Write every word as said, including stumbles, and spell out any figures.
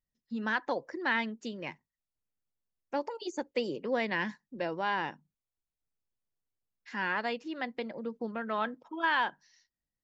หิมะตกขึ้นมาจริงๆเนี่ยเราต้องมีสติด้วยนะแบบว่าหาอะไรที่มันเป็นอุณหภูมิร้อนๆเพราะว่า